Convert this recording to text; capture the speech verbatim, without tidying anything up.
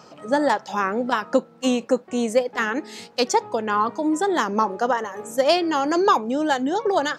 rất là thoáng và cực kỳ cực kỳ dễ tán. Cái chất của nó cũng rất là mỏng các bạn ạ, dễ nó nó mỏng như là nước luôn ạ.